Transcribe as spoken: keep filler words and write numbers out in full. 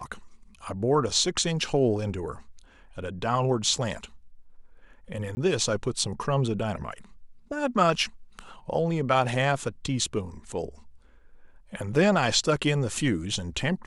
I bored a six-inch hole into her at a downward slant, and in this I put some crumbs of dynamite. Not much, only about half a teaspoonful. And then I stuck in the fuse and tempered